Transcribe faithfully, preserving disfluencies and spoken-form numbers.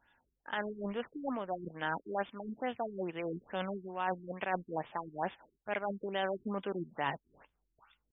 En la indústria moderna, les manxes de l'airé són usualment reemplaçades per ventiladors motoritzats.